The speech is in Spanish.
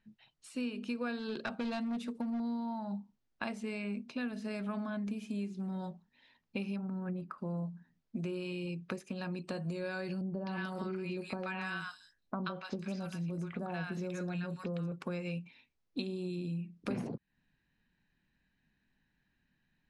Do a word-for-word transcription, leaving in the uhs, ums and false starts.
Sí, que igual apelan mucho como a ese, claro, ese romanticismo hegemónico de pues que en la mitad debe haber un drama Drama horrible horrible para para ambas ambas personas personas involucradas y involucradas y luego el luego el amor amor todo todo. lo puede. Y pues